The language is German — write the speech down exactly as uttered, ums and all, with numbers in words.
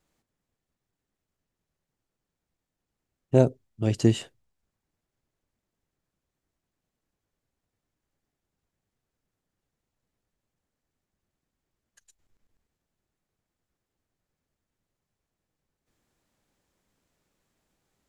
Ja, richtig.